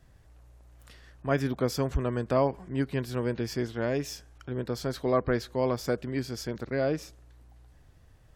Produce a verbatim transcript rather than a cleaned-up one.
Mais educação fundamental, mil quinhentos e noventa e seis reais. Alimentação escolar para a escola, sete mil e sessenta reais.